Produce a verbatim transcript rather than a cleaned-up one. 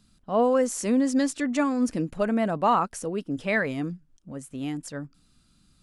"Oh, as soon as Mister Jones can put him in a box so we can carry him," was the answer.